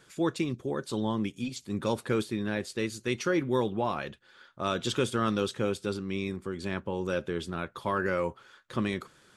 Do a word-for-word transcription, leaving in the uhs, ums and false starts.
fourteen ports along the east and Gulf Coast of the United States. They trade worldwide. Uh, just because they're on those coasts doesn't mean, for example, that there's not cargo coming